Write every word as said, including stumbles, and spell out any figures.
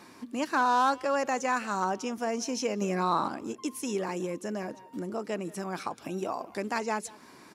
你好，各位大家好，静芬，谢谢你哦，也一直以来也真的能够跟你成为好朋友，跟大家